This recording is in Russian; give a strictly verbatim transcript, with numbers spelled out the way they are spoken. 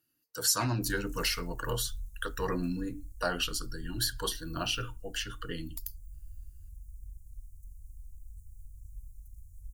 Это в самом деле большой вопрос, которым мы также задаемся после наших общих прений.